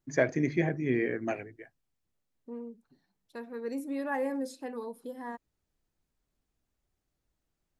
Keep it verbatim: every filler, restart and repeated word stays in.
سالتني فيها دي المغرب يعني. مم. مش عارفة، باريس بيقولوا عليها مش حلوة وفيها